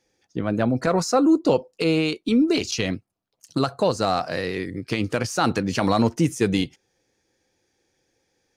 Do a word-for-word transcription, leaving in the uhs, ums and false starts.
gli mandiamo un caro saluto. E invece la cosa eh, che è interessante, diciamo la notizia di